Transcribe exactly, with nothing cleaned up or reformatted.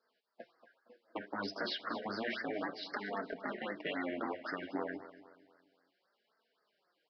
It was this proposition that started the public and doctrine flow.